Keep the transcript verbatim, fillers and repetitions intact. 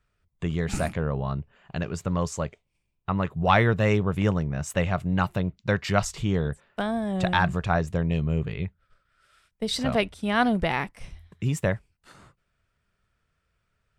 the year Sekiro won, and it was the most like, I'm like, why are they revealing this? They have nothing. They're just here Fun. to advertise their new movie. They should so. invite Keanu back. He's there.